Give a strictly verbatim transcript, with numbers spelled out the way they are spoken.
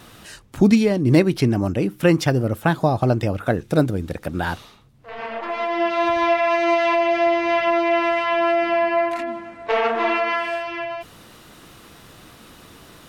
புதிய நினைவு சின்னம் ஒன்றை பிரெஞ்சு அதிபர் பிரான்சுவா ஹொலந்தே அவர்கள் திறந்து வைத்திருக்கின்றார்.